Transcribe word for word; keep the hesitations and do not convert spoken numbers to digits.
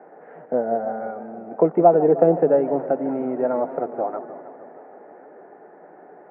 eh, coltivata direttamente dai contadini della nostra zona.